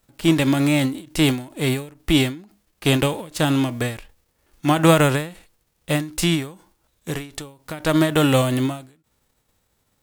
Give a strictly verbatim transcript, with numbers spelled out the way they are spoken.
kinde mang'eny itimo e yor piem kendo ochan maber. Madwarore en tiyo, rito kata medo lony mag